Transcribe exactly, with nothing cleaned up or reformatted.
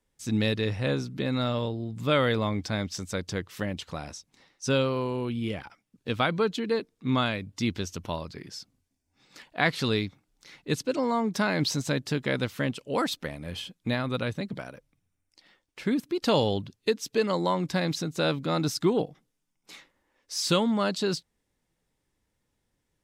admit it has been a very long time since I took French class. So, yeah, if I butchered it, my deepest apologies. Actually, it's been a long time since I took either French or Spanish, now that I think about it. Truth be told, it's been a long time since I've gone to school. So much has